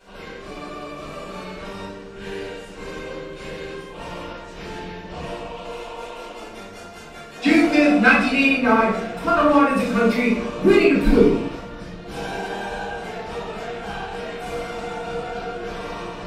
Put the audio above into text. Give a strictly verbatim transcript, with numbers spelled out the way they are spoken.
June fifth, nineteen eighty-nine, Padawan is a country ready to prove.